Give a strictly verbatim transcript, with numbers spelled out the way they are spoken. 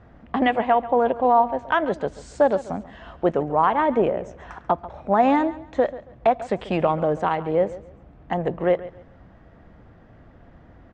I never held political office. I'm just a citizen with the right ideas, a plan to execute on those ideas, and the grit